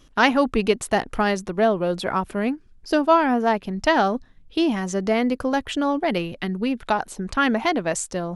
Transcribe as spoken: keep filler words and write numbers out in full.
I hope he gets that prize the railroads are offering. So far as I can tell, he has a dandy collection already, and we've got some time ahead of us still.